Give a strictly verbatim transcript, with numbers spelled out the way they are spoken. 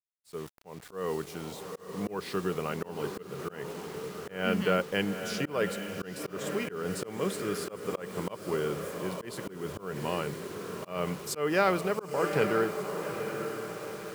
so Cointreau, which is more sugar than I normally put in a drink. And mm-hmm. uh, and she likes drinks that are sweeter, and so most of the stuff that I come up with is basically with her in mind. Um, so yeah, I was never a bartender.